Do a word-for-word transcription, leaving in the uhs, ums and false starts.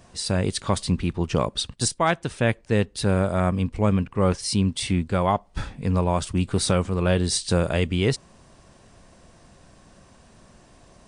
So it's costing people jobs. Despite the fact that uh, um, employment growth seemed to go up in the last week or so for the latest uh, A B S,